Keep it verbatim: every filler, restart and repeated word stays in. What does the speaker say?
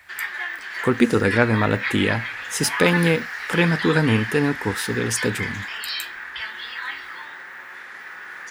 Colpito da grave malattia, si spegne prematuramente nel corso delle stagioni.